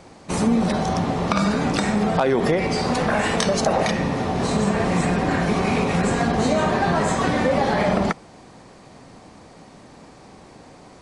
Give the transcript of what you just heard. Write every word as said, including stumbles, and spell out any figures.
Are you okay?